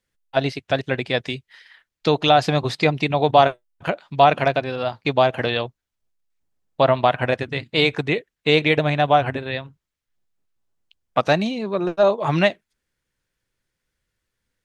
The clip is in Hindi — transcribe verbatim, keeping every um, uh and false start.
चालीस इकतालीस लड़कियां थी। तो क्लास में घुसती हम तीनों को बाहर ख- बाहर खड़ा कर देता था कि बाहर खड़े हो जाओ। और हम बाहर खड़े रहते थे, एक डे, एक डेढ़ महीना बाहर खड़े रहे हम। पता नहीं, मतलब हमने